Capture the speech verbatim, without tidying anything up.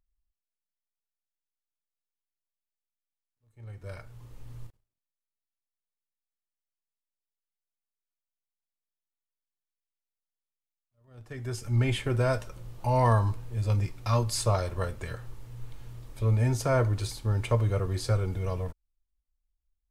Looking like that. We're going to take this and make sure that arm is on the outside right there. If it's on the inside, we're just we're in trouble. We got to reset it and do it all over.